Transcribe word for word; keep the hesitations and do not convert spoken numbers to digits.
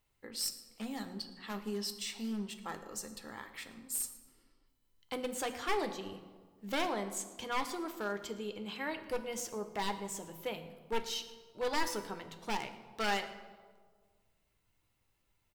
and how he is changed by those interactions. And in psychology, valence can also refer to the inherent goodness or badness of a thing, which will also come into play, but